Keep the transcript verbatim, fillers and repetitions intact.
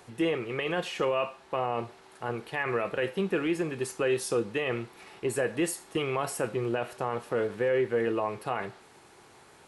dim. It may not show up uh, on camera, but I think the reason the display is so dim is that this thing must have been left on for a very very long time.